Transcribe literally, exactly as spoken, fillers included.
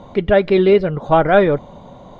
gyda'i gilydd yn chwarae o